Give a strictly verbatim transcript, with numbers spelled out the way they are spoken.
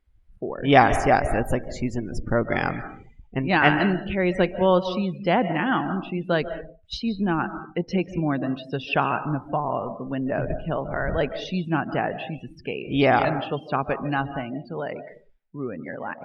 for. Yes, yes. It's like she's in this program. And, yeah, and, and Carrie's like, well, she's dead now. And she's like, she's not, it takes more than just a shot and a fall of the window to kill her. Like, she's not dead. She's escaped. Yeah. And she'll stop at nothing to, like, ruin your life.